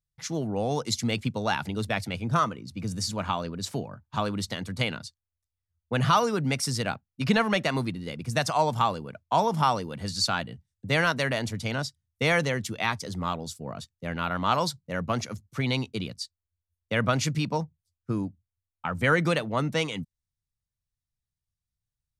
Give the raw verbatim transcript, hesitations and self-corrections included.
actual role is to make people laugh. And he goes back to making comedies because this is what Hollywood is for. Hollywood is to entertain us. When Hollywood mixes it up, you can never make that movie today because that's all of Hollywood. All of Hollywood has decided they're not there to entertain us. They are there to act as models for us. They're not our models. They're a bunch of preening idiots. They're a bunch of people who are very good at one thing and